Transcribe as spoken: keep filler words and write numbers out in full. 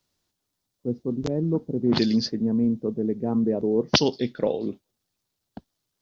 Questo livello prevede l'insegnamento delle gambe a dorso e crawl.